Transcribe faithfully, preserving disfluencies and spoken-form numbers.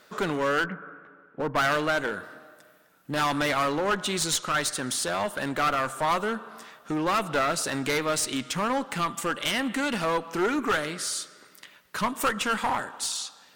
spoken word or by our letter. Now may our Lord Jesus Christ himself and God our Father, who loved us and gave us eternal comfort and good hope through grace, comfort your hearts